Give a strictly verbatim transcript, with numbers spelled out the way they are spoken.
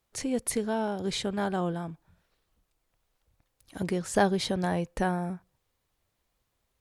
הוציא יצירה ראשונה לעולם. הגרסה הראשונה הייתה